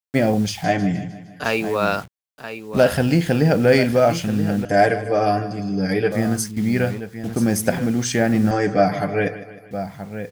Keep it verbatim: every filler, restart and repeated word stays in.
او مش حامي يعني. ايوه ايوه لا خليه خليها قليل بقى، عشان انت عارف بقى عندي العيلة فيها ناس كبيرة ممكن ما يستحملوش يعني ان هو يبقى حراق بقى حراق